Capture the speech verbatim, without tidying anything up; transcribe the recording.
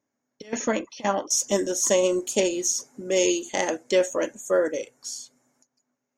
Different counts in the same case may have different verdicts.